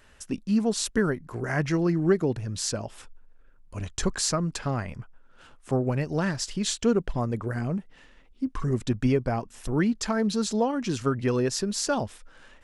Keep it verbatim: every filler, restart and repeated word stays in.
The evil spirit gradually wriggled himself, but it took some time, for when at last he stood upon the ground, he proved to be about three times as large as Virgilius himself,